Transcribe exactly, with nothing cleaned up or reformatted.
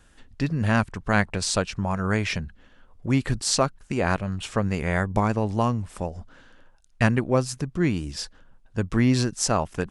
didn't have to practice such moderation. We could suck the atoms from the air by the lungful, and it was the breeze, the breeze itself that